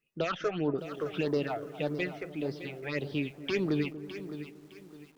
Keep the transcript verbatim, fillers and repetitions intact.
Dorso moved to Florida Championship Wrestling, where he teamed with